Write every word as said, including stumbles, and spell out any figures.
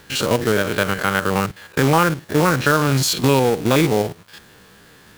just opioid epidemic on everyone. They wanted they wanted German's little label